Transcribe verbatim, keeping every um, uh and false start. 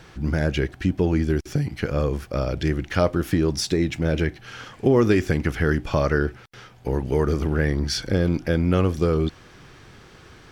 magic, people either think of uh, David Copperfield's stage magic, or they think of Harry Potter or Lord of the Rings, and, and none of those